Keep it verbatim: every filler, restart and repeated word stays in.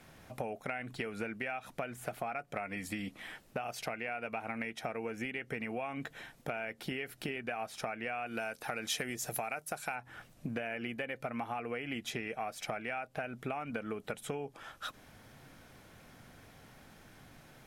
په اوکراین کې یو ځل بیا خپل سفارت پرانیزي. د استرالیا د بهرنی چارو وزیر پینی وانګ په کیف کې د استرالیا له تړل شوی سفارت څخه د لیدنې پر مهال ویلي چې استرالیا تل پلان درلود ترڅو